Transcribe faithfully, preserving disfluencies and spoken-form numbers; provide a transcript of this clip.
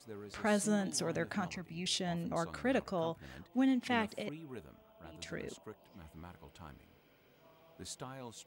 presence or their contribution are critical, when in fact it isn't true. The style's